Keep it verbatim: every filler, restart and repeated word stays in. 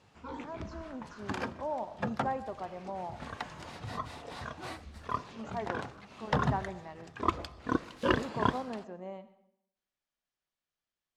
さんじゅうにちをにかいとかでも、もう最後、こういうダメになる。よくわかんないですよね。